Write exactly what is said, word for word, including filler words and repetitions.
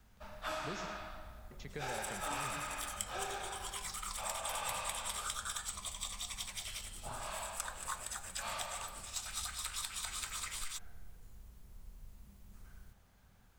This is the chicken that I can find.